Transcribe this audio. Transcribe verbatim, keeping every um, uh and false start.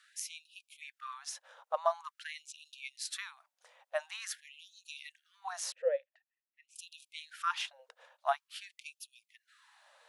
seen Ichibos among the Plains Indians too, and these were long and always straight, instead of being fashioned like Cupid's weapon.